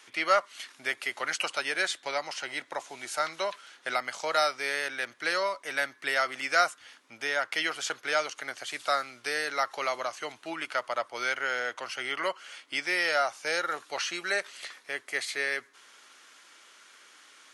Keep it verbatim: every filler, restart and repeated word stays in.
de que con estos talleres podamos seguir profundizando en la mejora del empleo, en la empleabilidad de aquellos desempleados que necesitan de la colaboración pública para poder eh, conseguirlo y de hacer posible eh, que se